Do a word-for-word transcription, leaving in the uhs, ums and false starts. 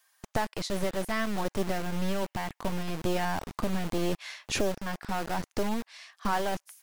és azért az elmúlt időben mi jó pár komédia, komédi sót meghallgattunk, hallott